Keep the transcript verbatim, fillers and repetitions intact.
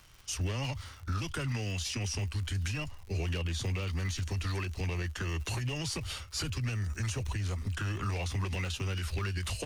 soir. Localement, si on s'en doutait bien, au regard des sondages, même s'il faut toujours les prendre avec euh, prudence, c'est tout de même une surprise que le Rassemblement national ait frôlé des trois